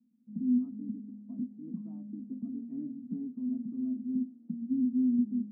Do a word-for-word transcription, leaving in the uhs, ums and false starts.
You're not going to get the spikes and the crashes that other energy drinks or electrolyte drinks do bring. So